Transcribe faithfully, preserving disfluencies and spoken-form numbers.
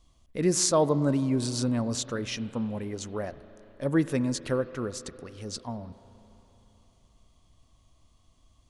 It is seldom that he uses an illustration from what he has read. Everything is characteristically his own.